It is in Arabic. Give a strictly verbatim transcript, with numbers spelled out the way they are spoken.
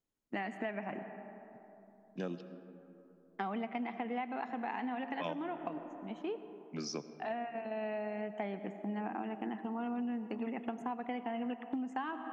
لا بس لعبة حلوة. يلا. اقول لك انا اخر لعبة بقى، اخر بقى انا هقول لك انا اخر اه، مرة وخلاص ماشي. بالظبط. آه طيب استنى بقى اقول لك انا اخر مرة برضه، انت تجيب لي افلام صعبة كده، كان اجيب لك فيلم صعب.